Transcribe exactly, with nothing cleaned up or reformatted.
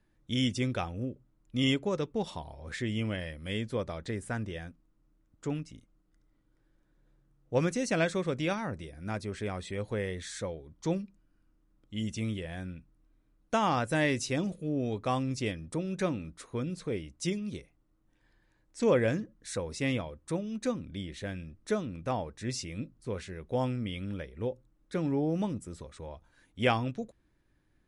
一经感悟，你过得不好是因为没做到这三点。终极。我们接下来说说第二点，那就是要学会守中。易经言：大哉前乎，刚健中正，纯粹精也。做人首先要中正立身，正道直行，做事光明磊落。正如孟子所说：养不